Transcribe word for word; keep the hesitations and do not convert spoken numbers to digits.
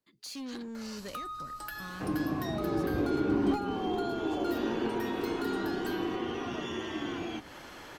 to the airport. Um,